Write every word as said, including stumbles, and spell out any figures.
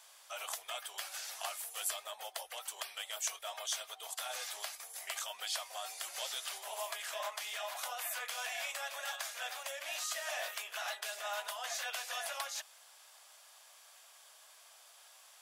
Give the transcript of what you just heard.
اره خونتون حرف بزنم با باباتون بگم شدم عاشق دخترتون میخوام بشم من تو بادتون بابا میخوام بیام خواستگاری نگونه نگونه میشه این قلب من عاشق تازه عاشق